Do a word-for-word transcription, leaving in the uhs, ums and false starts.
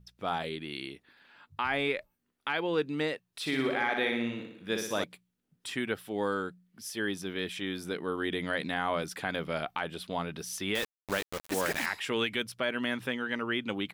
Spidey. I I will admit to, to adding this like two to four series of issues that we're reading right now as kind of a I just wanted to see it right before an actually good Spider-Man thing we're going to read in a week